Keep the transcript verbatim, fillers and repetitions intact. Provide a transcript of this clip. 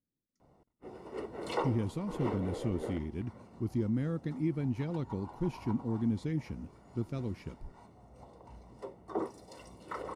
He has also been associated with the American evangelical Christian organization, the Fellowship.